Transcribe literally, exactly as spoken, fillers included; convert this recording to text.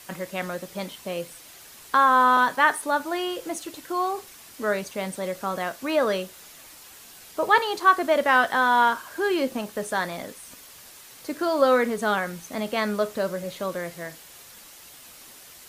on her camera with a pinched face. Ah, that's lovely, Mister Takul, Rory's translator called out. Really? But why don't you talk a bit about, uh, who you think the sun is? Takul lowered his arms and again looked over his shoulder at her.